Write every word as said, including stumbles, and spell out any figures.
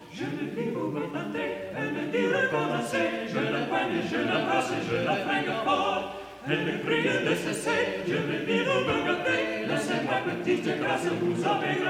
Je ne vis vous me tâter, elle me dit recommencer, je la poigne, je la brasse, je la flingue fort. Elle me prie de cesser, je me vis vous me gâter, laissez-moi petite grâce, vous avez